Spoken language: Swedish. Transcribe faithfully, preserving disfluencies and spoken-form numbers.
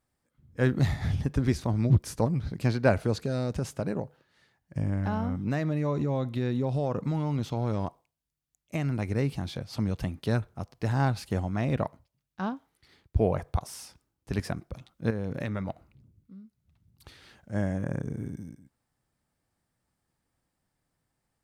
Jag är lite viss form av motstånd. Kanske därför jag ska testa det då. Uh, ja. Nej, men jag, jag, jag har, många gånger så har jag en enda grej kanske som jag tänker att det här ska jag ha med idag. Ja. På ett pass, till exempel. Uh, M M A. Mm. Uh,